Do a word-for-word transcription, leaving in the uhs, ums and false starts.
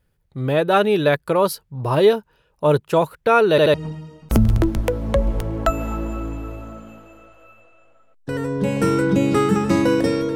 मैदानी लैक्रोस बाह्य और चौखटा लैक्रोस